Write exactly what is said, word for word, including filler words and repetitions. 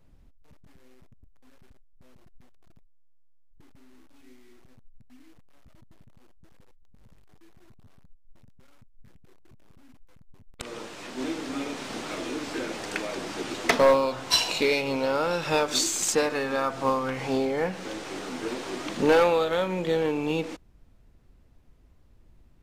Okay, now I have set it up over here. Now what I'm gonna need